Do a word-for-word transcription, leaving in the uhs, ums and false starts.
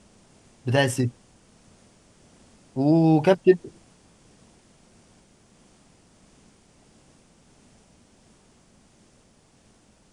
بتاع السيتي. وكابتن.